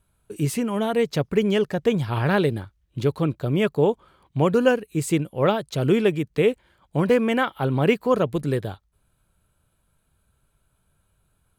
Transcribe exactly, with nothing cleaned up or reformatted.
ᱤᱥᱤᱱ ᱚᱲᱟᱜ ᱨᱮ ᱪᱟᱹᱯᱲᱤ ᱧᱮᱞ ᱠᱟᱛᱮᱧ ᱦᱟᱦᱟᱲᱟ ᱞᱮᱱᱟ ᱡᱚᱠᱷᱚᱱ ᱠᱟᱹᱢᱤᱭᱟᱹ ᱠᱚ ᱢᱚᱰᱩᱞᱟᱨ ᱤᱥᱤᱱ ᱚᱲᱟᱜ ᱪᱟᱹᱞᱩᱭ ᱞᱟᱹᱜᱤᱫ ᱛᱮ ᱚᱸᱰᱮ ᱢᱮᱱᱟᱜ ᱟᱞᱢᱟᱨᱤ ᱠᱚ ᱨᱟᱹᱯᱩᱫ ᱞᱮᱫᱟ ᱾